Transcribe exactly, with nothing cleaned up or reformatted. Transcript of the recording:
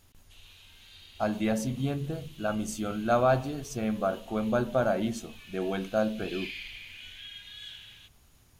Al día siguiente, la misión Lavalle se embarcó en Valparaíso, de vuelta al Perú.